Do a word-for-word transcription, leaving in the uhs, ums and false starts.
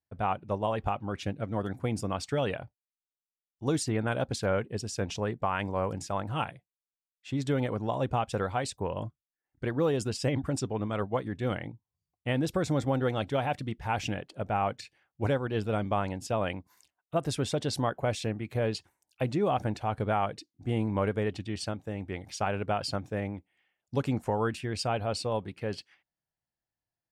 about the lollipop merchant of northern Queensland, Australia. Lucy in that episode is essentially buying low and selling high. She's doing it with lollipops at her high school, but it really is the same principle no matter what you're doing. And this person was wondering, like, do I have to be passionate about whatever it is that I'm buying and selling? I thought this was such a smart question because I do often talk about being motivated to do something, being excited about something, looking forward to your side hustle, because